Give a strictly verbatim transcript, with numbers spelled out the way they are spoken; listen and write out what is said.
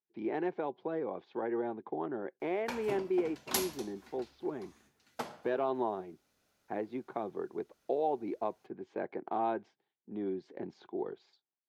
the N F L playoffs right around the corner and the N B A season in full swing, BetOnline has you covered with all the up-to-the-second odds, news, and scores.